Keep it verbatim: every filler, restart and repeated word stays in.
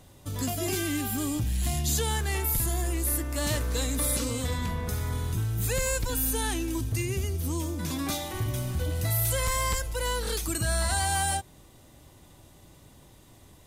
Que vivo, já nem sei sequer quem sou. Vivo sem motivo, sempre a recordar.